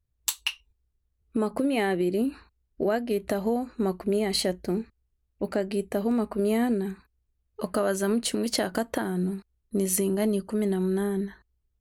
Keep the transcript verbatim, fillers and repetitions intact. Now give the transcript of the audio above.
makumi abiri wagaitaho makumi ashatu okagiitaho makumi ana okabazamu kimwe kyakataano nizinga ikumi na munaana.